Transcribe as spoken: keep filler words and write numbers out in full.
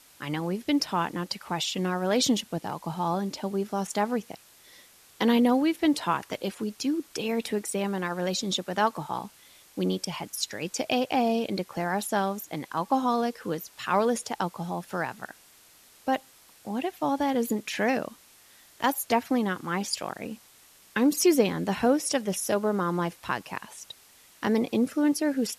I know we've been taught not to question our relationship with alcohol until we've lost everything. And I know we've been taught that if we do dare to examine our relationship with alcohol, we need to head straight to A A and declare ourselves an alcoholic who is powerless to alcohol forever. But what if all that isn't true? That's definitely not my story. I'm Suzanne, the host of the Sober Mom Life podcast. I'm an influencer who's